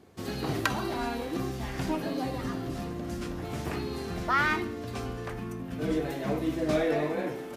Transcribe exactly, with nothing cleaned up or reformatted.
Ba. Đưa này nhậu đi xe hơi rồi.